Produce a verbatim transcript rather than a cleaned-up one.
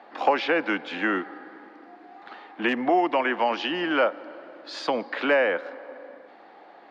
Projet de Dieu. Les mots dans l'Évangile sont clairs.